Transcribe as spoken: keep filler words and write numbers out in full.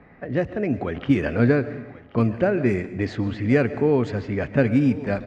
Ya están en cualquiera, ¿no? Ya con tal de, de subsidiar cosas y gastar guita,